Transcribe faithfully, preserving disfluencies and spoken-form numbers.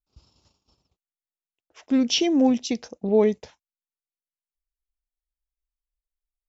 включи мультик вольт